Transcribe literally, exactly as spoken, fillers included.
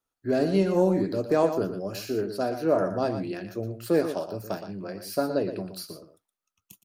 元音欧语的标准模式在日耳曼语言中最好的反应为三类动词。